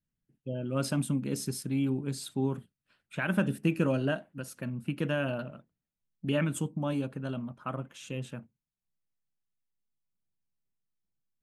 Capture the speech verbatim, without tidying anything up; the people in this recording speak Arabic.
اللي هو سامسونج اس ثري واس فور. مش عارف هتفتكر ولا لا، بس كان في كده بيعمل صوت ميه كده لما تحرك الشاشة.